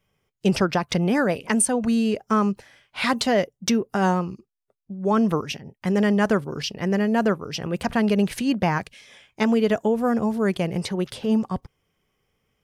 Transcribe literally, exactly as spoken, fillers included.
interject and narrate. And so we um, had to do um, one version and then another version and then another version. We kept on getting feedback, and we did it over and over again until we came up